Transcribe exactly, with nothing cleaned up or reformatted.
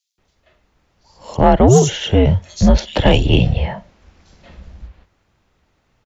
хорошее настроение.